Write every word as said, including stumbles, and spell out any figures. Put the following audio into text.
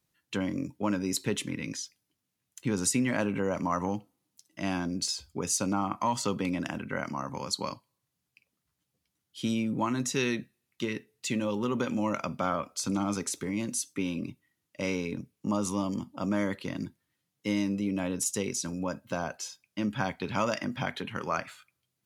during one of these pitch meetings. He was a senior editor at Marvel, and with Sanaa also being an editor at Marvel as well. He wanted to get to know a little bit more about Sanaa's experience being a Muslim American in the United States and what that impacted, how that impacted her life.